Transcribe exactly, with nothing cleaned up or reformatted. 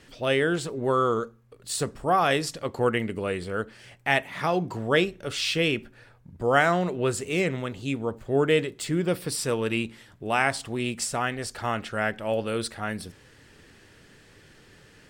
Players were surprised, according to Glazer, at how great a shape Brown was in when he reported to the facility last week, signed his contract, all those kinds of